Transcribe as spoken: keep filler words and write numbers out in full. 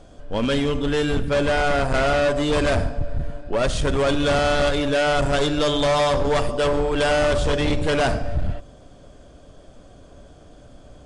ومن يضلل فلا هادي له، وأشهد أن لا إله إلا الله وحده لا شريك له